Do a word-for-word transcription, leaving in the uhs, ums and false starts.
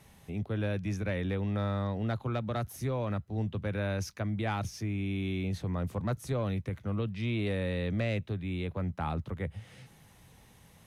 in quel di Israele, una, una collaborazione appunto per scambiarsi insomma informazioni, tecnologie, metodi e quant'altro che